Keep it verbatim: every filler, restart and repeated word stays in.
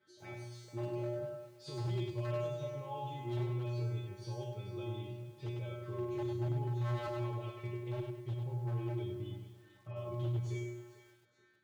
So we advise on technology, we don't necessarily consult, and let me take that approach. We will talk about how that could incorporate and be, um, you can say,